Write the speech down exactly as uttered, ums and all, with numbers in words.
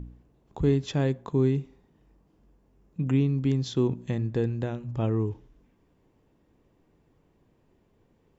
Ku Chai Kuih, Green Bean Soup and Dendeng Paru